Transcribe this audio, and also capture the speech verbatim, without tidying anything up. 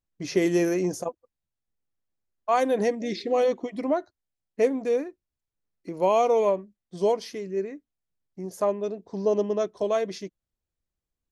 Bir şeyleri insan aynen hem değişime ayak uydurmak hem de e, var olan zor şeyleri insanların kullanımına kolay bir şekilde